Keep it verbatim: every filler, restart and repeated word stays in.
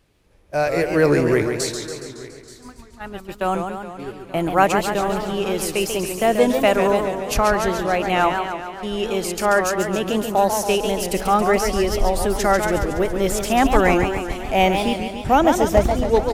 Uh, it really rings. Mister Stone. And Roger Stone, he is facing seven federal charges right now. He is charged with making false statements to Congress. He is also charged with witness tampering, and he promises that he will